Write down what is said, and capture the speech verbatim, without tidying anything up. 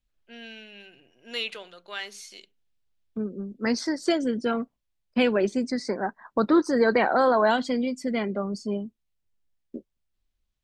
嗯，那种的关系。嗯嗯，没事，现实中可以维系就行了。我肚子有点饿了，我要先去吃点东西。